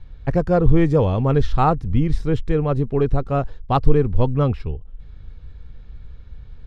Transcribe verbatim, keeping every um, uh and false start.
একাকার হয়ে যাওয়া মানে সাত বীর শ্রেষ্ঠের মাঝে পড়ে থাকা পাথরের ভগ্নাংশ।